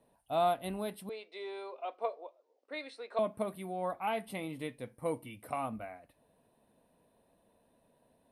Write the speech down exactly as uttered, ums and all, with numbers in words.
uh, in which we do a po previously called Poke War. I've changed it to Poke Combat.